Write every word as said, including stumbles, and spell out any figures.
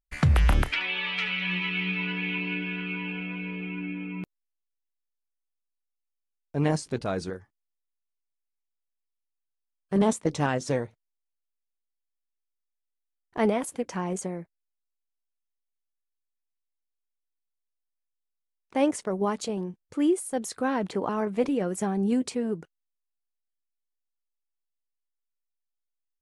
Anesthetizer. Anesthetizer. Anesthetizer. Thanks for watching. Please subscribe to our videos on YouTube.